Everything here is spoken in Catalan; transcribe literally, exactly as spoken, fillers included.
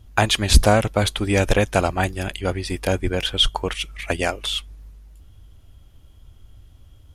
Anys més tard va estudiar dret a Alemanya i va visitar diverses corts reials.